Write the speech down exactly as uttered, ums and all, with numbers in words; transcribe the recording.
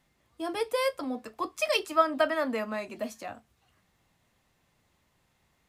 やめてと思って、こっちが一番ダメなんだよ、眉毛出しちゃう。